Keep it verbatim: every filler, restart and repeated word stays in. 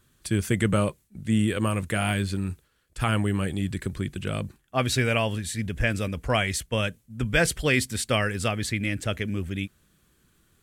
to think about the amount of guys and time we might need to complete the job. Obviously, that obviously depends on the price, but the best place to start is obviously Nantucket Moving